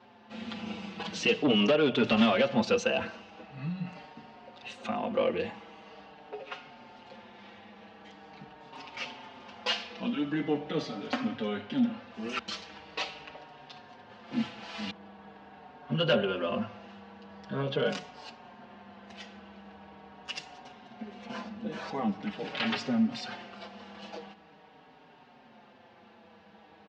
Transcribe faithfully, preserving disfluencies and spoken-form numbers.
Ser ondare ut utan ögat måste jag säga. Mm. Fan vad bra det blir. Ja, du blir borta sen resten av veckan. Mm. Om det där blir väl bra? Ja, jag tror det. Det är skönt när folk kan bestämma sig.